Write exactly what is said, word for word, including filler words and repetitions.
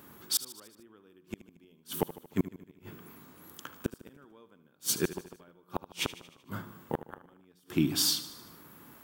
so rightly related human beings form community. This interwovenness is what the Bible calls shalom, or harmonious peace.